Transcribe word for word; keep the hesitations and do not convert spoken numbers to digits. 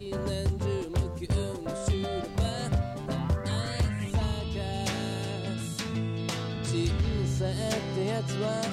人生ってやつは